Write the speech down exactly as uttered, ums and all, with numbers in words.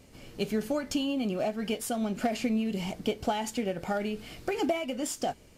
If you're fourteen and you ever get someone pressuring you to get plastered at a party, bring a bag of this stuff.